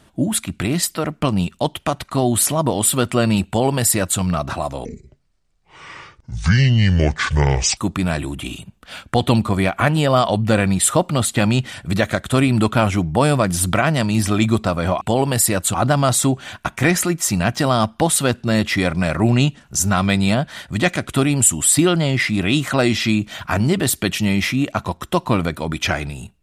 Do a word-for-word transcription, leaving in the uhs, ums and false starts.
Úzky priestor plný odpadkov, slabo osvetlený polmesiacom nad hlavou. Výnimočná skupina ľudí. Potomkovia aniela obdarení schopnosťami, vďaka ktorým dokážu bojovať zbraňami z ligotavého polmesiacu Adamasu a kresliť si na telá posvetné čierne runy, znamenia, vďaka ktorým sú silnejší, rýchlejší a nebezpečnejší ako ktokoľvek obyčajný.